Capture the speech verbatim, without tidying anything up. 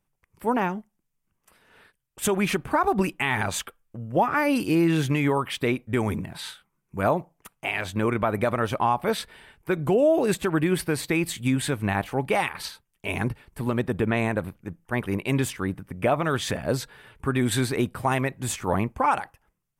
for now. So we should probably ask, why is New York State doing this? Well, as noted by the governor's office, the goal is to reduce the state's use of natural gas and to limit the demand of, frankly, an industry that the governor says produces a climate-destroying product.